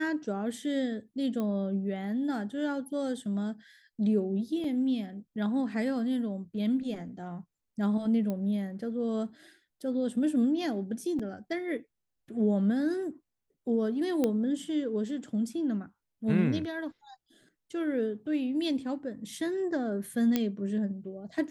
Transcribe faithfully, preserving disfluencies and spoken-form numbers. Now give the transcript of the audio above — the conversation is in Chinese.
它主要是那种圆的，就是要做什么柳叶面，然后还有那种扁扁的，然后那种面叫做叫做什么什么面，我不记得了。但是我们我因为我们是我是重庆的嘛，我们那嗯边儿的话，就是对于面条本身的分类不是很多，它